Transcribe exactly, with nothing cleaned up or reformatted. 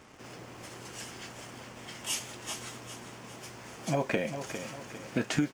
Okay. Okay. Okay. The two